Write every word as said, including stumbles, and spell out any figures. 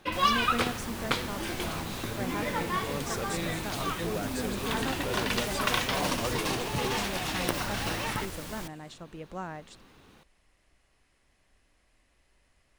I'm gonna bring up some fresh coffee. Or have it been so I shall be obliged.